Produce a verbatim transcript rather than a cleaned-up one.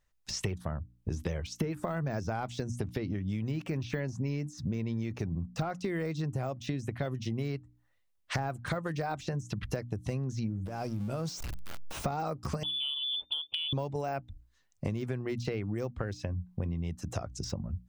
State Farm is there. State Farm has options to fit your unique insurance needs, meaning you can talk to your agent to help choose the coverage you need, have coverage options to protect the things you value most, file claim, mobile app, and even reach a real person when you need to talk to someone.